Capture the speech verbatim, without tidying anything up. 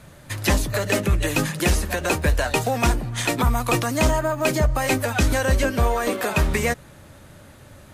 Jessica de Dude, Jessica da Peta. Woman, mama koto nyara babo japaika, nyara jono waika.